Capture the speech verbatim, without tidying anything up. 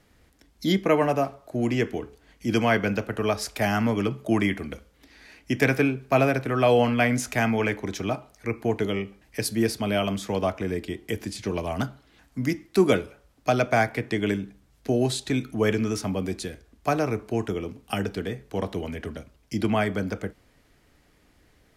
ഈ പ്രവണത കൂടിയപ്പോൾ ഇതുമായി ബന്ധപ്പെട്ടുള്ള സ്കാമുകളും കൂടിയിട്ടുണ്ട്. ഇത്തരത്തിൽ പലതരത്തിലുള്ള ഓൺലൈൻ സ്കാമുകളെക്കുറിച്ചുള്ള റിപ്പോർട്ടുകൾ എസ് ബി എസ് മലയാളം ശ്രോതാക്കളിലേക്ക് എത്തിച്ചിട്ടുള്ളതാണ്. വിത്തുകൾ പല പാക്കറ്റുകളിൽ പോസ്റ്റിൽ വരുന്നത് സംബന്ധിച്ച് പല റിപ്പോർട്ടുകളും അടുത്തിടെ പുറത്തു വന്നിട്ടുണ്ട്. ഇതുമായി ബന്ധപ്പെട്ട്